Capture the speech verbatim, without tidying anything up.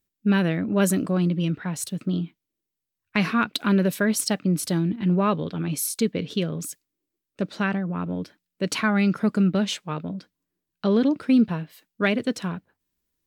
Mother wasn't going to be impressed with me. I hopped onto the first stepping stone and wobbled on my stupid heels. The platter wobbled. The towering crocum bush wobbled. A little cream puff right at the top.